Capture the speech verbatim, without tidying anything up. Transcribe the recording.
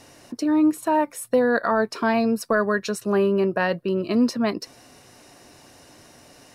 during sex. There are times where we're just laying in bed being intimate.